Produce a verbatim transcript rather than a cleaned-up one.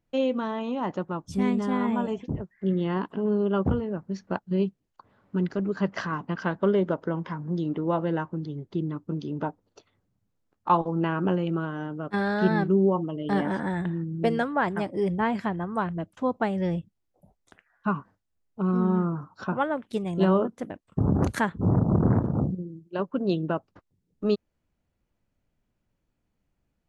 เท่ไหมอาจจะแบบใช่มีใช่น้ำอะไรที่แบบอย่างเงี้ยเออเราก็เลยแบบรู้สึกว่าเฮ้ยมันก็ดูขาดขาดนะคะก็เลยแบบลองถามคุณหญิงดูว่าเวลาคุณหญิงกินนะคุณหญิงแบบเอาน้ำอะไรมาแบบอ่กินร่าวมอะไรอ่าเงี้ยค่ะอ่าอ่าอืมเป็นน้ำหวานอค่ะย่างอื่นได้ค่ะน้ำหวานแบบทั่วไปเลยค่ะอ่าอืมเพค่ะราะว่าเรากินอย่างนั้นแล้วก็จะแบบค่ะอืมแล้วคุณหญิงแบบ